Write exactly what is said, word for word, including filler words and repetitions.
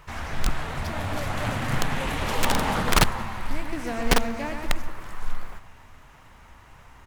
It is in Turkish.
Ne güzel ya, geldik.